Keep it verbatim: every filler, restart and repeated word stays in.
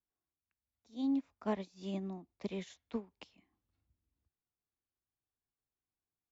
кинь в корзину три штуки